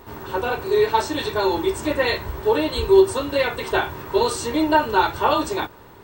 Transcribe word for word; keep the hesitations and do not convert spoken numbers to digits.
働く走る時間を見つけてトレーニングを積んでやってきたこの市民ランナー川内が